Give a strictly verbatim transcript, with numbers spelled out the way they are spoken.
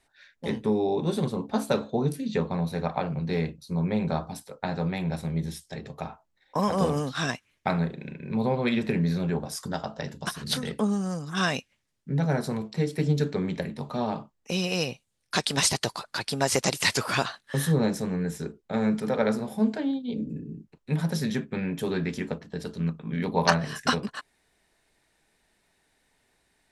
えっうん。と、どうしてもそのパスタが焦げついちゃう可能性があるので、その麺がパスタ、あと麺がその水吸ったりとか、うんあと、うんうん。はい。あの、もともと入れてる水の量が少なかったりとかあ、そう、するので、うんうん。はい。だからその定期的にちょっと見たりとか、ええ、ええ書きましたとか、書き混ぜたりだとか。そうなんです、そうなんです。うんと、だからその本当に、果たしてじゅっぷんちょうどでできるかって言ったらちょっとよくわからないですけあ、ど、